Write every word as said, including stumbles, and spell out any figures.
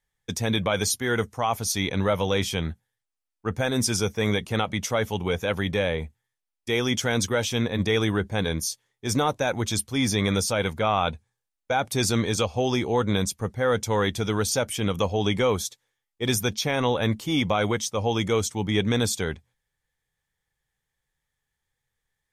attended by the spirit of prophecy and revelation. Repentance is a thing that cannot be trifled with every day. Daily transgression and daily repentance is not that which is pleasing in the sight of God. Baptism is a holy ordinance preparatory to the reception of the Holy Ghost. It is the channel and key by which the Holy Ghost will be administered.